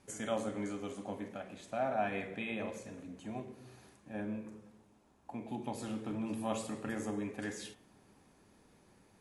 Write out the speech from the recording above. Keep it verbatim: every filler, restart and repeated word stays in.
Agradecer aos organizadores do convite para aqui estar, à A E P, ao C N vinte e um. Um, concluo que não seja para nenhum de vós surpresa o interesse